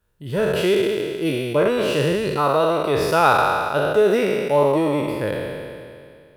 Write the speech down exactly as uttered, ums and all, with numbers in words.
यह क्षेत्र एक बड़ी शहरी आबादी के साथ अत्यधिक औद्योगिक है।